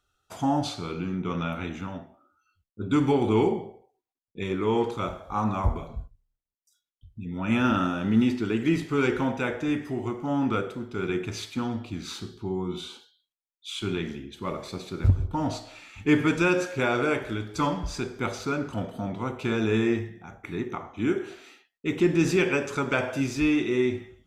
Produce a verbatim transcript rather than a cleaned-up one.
France, l'une dans la région de Bordeaux et l'autre à Narbonne. Les moyens, un ministre de l'Église peut les contacter pour répondre à toutes les questions qu'il se pose sur l'Église. Voilà, ça c'est la réponse. Et peut-être qu'avec le temps, cette personne comprendra qu'elle est appelée par Dieu et qu'elle désire être baptisée et